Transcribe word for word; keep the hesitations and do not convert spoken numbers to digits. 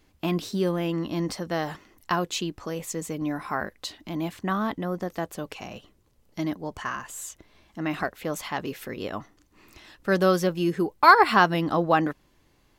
and healing into the ouchy places in your heart. And if not, know that that's okay, and it will pass. And my heart feels heavy for you. For those of you who are having a wonderful